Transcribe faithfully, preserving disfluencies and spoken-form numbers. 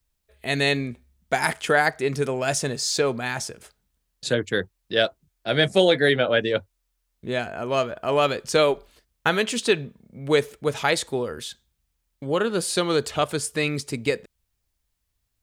and then backtracked into the lesson is so massive. So true. Yeah. I'm in full agreement with you. Yeah. I love it. I love it. So I'm interested with, with high schoolers. What are the, some of the toughest things to get